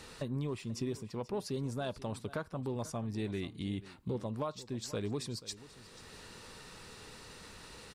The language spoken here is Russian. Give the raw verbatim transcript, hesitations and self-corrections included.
Не очень интересны эти вопросы, я не знаю, потому что как там было на самом деле, и было там двадцать четыре часа или восемьдесят четыре.